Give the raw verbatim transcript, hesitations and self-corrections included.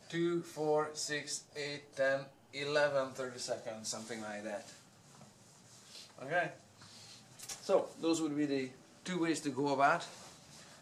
two, four, six, eight, ten, eleven, thirty seconds, something like that. Okay, so those would be the two ways to go about.